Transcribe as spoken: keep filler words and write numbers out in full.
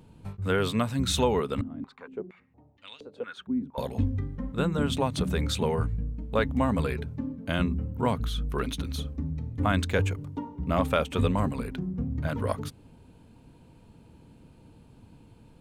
There's nothing slower than Heinz ketchup, unless it's in a squeeze bottle. Then there's lots of things slower, like marmalade and rocks, for instance. Heinz ketchup, now faster than marmalade and rocks.